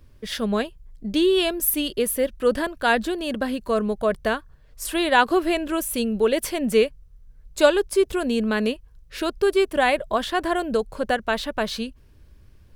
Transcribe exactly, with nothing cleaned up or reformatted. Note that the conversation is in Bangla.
সময় ডিএমসিএসের প্রধান কার্যনির্বাহী কর্মকর্তা শ্রী রাঘভেন্দ্র সিং বলেছেন যে, চলচ্চিত্র নির্মাণে সত্যজিৎ রায়ের অসাধারণ দক্ষতার পাশাপাশি